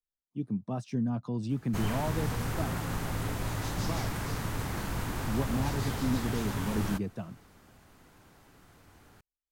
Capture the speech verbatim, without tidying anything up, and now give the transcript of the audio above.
You can bust your knuckles. You can do all this stuff. But what matters at the end of the day is what did you get done?